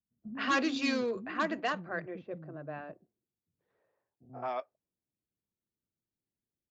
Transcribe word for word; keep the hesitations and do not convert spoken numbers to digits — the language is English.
How did you how did that partnership come about? Uh